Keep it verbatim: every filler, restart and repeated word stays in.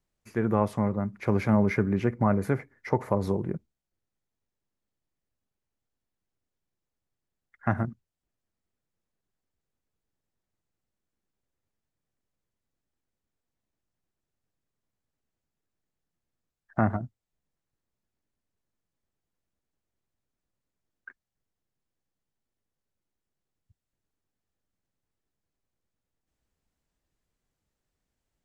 daha sonradan çalışan oluşabilecek maalesef çok fazla oluyor. Hı hı. Hı hı.